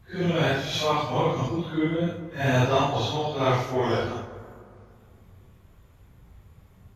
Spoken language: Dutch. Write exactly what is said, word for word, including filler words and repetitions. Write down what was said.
kunnen wij het verslag morgen goedkeuren en het dan alsnog daar voorleggen.